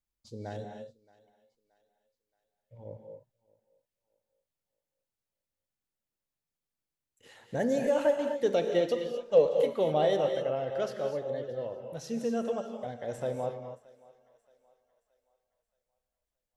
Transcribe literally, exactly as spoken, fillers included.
しない。何が入ってたっけ？ちょっと結構前だったから詳しくは覚えてないけど、まあ、新鮮なトマトとかなんか野菜もあって。